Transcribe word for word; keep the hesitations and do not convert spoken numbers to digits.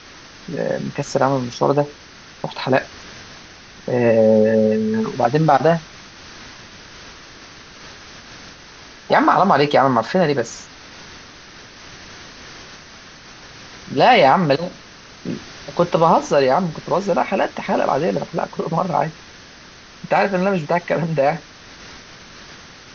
آه، مكسل اعمل المشوار ده. رحت حلقت. آه، وبعدين بعدها، يا عم حرام عليك يا عم، معفنه ليه بس؟ لا يا عم لا. كنت بهزر يا عم، كنت بهزر. لا حلقت حلقه العاديه اللي بحلقها كل مره عادي. انت عارف ان انا مش بتاع الكلام ده يعني.